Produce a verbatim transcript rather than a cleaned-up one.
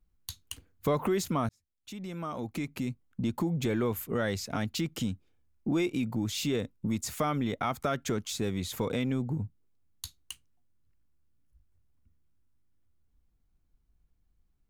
For Christmas, Chidinma Okeke dey cook jollof rice and chicken wey e go share with family after church service for Enugu.